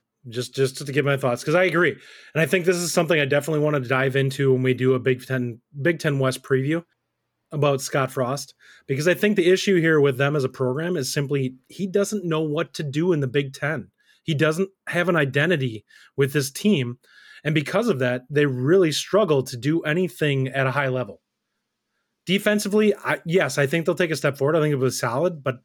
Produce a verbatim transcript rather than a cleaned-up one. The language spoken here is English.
Just just to give my thoughts, because I agree. And I think this is something I definitely want to dive into when we do a Big Ten Big Ten West preview about Scott Frost, because I think the issue here with them as a program is simply he doesn't know what to do in the Big Ten. He doesn't have an identity with this team. And because of that, they really struggle to do anything at a high level. Defensively, I, yes, I think they'll take a step forward. I think it was solid, but